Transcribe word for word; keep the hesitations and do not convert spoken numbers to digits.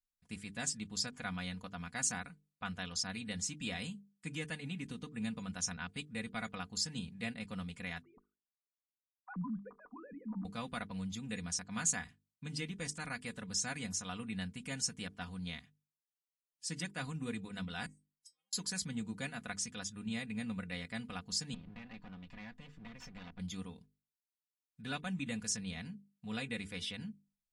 Aktivitas di Pusat Keramaian Kota Makassar, Pantai Losari dan C P I, kegiatan ini ditutup dengan pementasan apik dari para pelaku seni dan ekonomi kreatif. Memukau para pengunjung dari masa ke masa, menjadi pesta rakyat terbesar yang selalu dinantikan setiap tahunnya. Sejak tahun dua ribu enam belas, sukses menyuguhkan atraksi kelas dunia dengan memberdayakan pelaku seni dan ekonomi kreatif dari segala penjuru. Delapan bidang kesenian, mulai dari fashion,